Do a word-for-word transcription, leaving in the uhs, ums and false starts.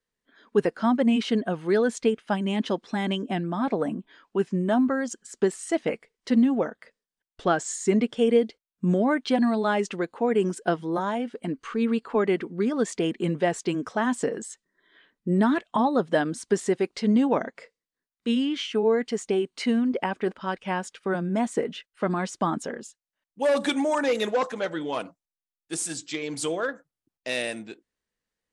With a combination of real estate financial planning and modeling with numbers specific to Newark, plus syndicated, more generalized recordings of live and pre-recorded real estate investing classes, not all of them specific to Newark. Be sure to stay tuned after the podcast for a message from our sponsors. Well, good morning and welcome, everyone. This is James Orr, and